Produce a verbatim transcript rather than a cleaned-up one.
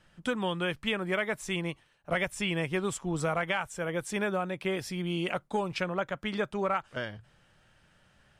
Tutto il mondo è pieno di ragazzini, ragazzine, chiedo scusa, ragazze, ragazzine e donne che si acconciano la capigliatura. Eh.